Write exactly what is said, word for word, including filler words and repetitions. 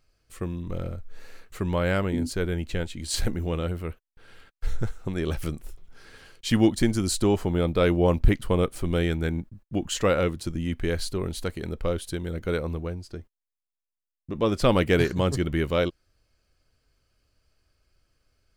from uh, from Miami and said, any chance you could send me one over on the eleventh. She walked into the store for me on day one, picked one up for me, and then walked straight over to the U P S store and stuck it in the post to me, and I got it on the Wednesday. But by the time I get it, mine's going to be available.